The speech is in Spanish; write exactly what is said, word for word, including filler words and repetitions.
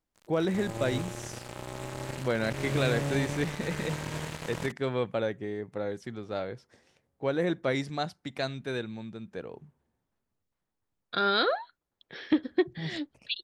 ¿Cuál es el país? Bueno, aquí claro, esto dice, este como para que, para ver si lo sabes. ¿Cuál es el país más picante del mundo entero? ¿Ah?